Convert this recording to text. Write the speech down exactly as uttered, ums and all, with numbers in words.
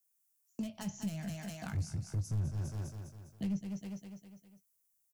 A snare. Like a, like a, like a, like a, like a, like a,